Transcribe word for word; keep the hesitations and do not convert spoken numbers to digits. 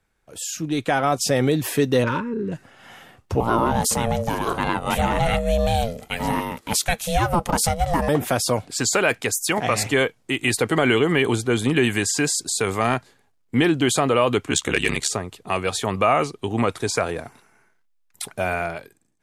sous les quarante-cinq mille fédérales. Pour avoir cinq mille dollars à la puis on a le huit mille. Exact. Est-ce que Kia va procéder de la même façon? C'est ça la question, parce que, et, et c'est un peu malheureux, mais aux États-Unis, le I V six se vend mille deux cents dollars de plus que le Ioniq cinq en version de base, roue motrice arrière. Euh,